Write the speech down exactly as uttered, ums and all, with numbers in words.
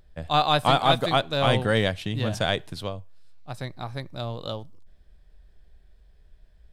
Yeah. I, I think, I, I, think I, I agree, actually. Yeah. Went to eighth as well. I think I think they'll they'll